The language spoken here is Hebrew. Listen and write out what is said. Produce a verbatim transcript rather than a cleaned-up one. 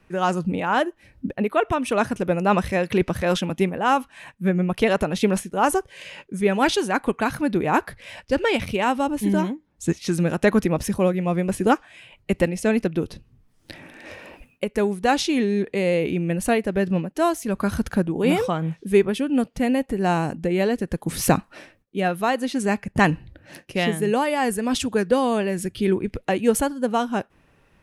הסדרה הזאת מיד. אני כל פעם שולחת לבן אדם אחר, קליפ אחר שמתאים אליו, וממכרת אנשים לסדרה הזאת, והיא אמרה שזה היה כל כך מדויק. את יודעת מה היא הכי אהבה בסדרה? Mm-hmm. שזה מרתק אותי מה הפסיכולוגים אוהבים בסדרה? את הניסיון התאבדות. את העובדה שהיא היא מנסה להתאבד במטוס, היא לוקחת כדורים, נכון. והיא פשוט נותנת לדיילת את הקופסה. היא אהבה את זה שזה היה קטן. כן. שזה לא היה איזה משהו גדול, איזה כאילו, היא, היא עושה את הדבר